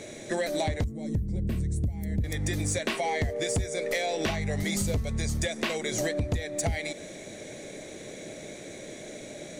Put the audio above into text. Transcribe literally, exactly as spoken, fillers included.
Cigarette lighters while your clippers expired and it didn't set fire. This isn't L Light or Misa, but this death note is written dead tiny.